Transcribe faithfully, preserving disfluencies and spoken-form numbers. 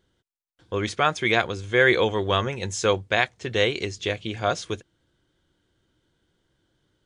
Well, the response we got was very overwhelming, and so back today is Jackie Huss with